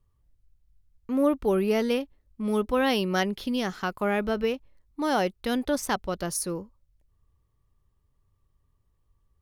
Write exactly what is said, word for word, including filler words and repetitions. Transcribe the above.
মোৰ পৰিয়ালে মোৰ পৰা ইমানখিনি আশা কৰাৰ বাবে মই অত্যন্ত চাপত আছোঁ।